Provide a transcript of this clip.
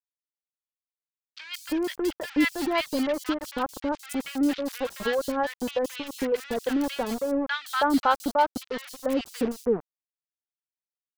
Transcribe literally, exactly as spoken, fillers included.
कृपया समय के साथ साथ इसमें दो हजार इक्कीस शेयर करना चाहते हैं, काम बाकी बात